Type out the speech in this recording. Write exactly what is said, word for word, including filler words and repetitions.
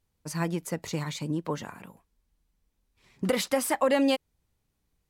Zhadit se při hašení požáru. Držte se ode mě!